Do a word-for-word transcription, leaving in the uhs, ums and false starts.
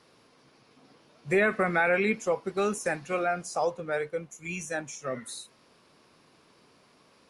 They are primarily tropical Central and South American trees and shrubs.